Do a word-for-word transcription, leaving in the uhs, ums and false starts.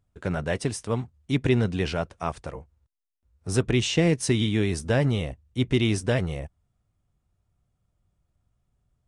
законодательством и принадлежат автору. Запрещается ее издание и переиздание.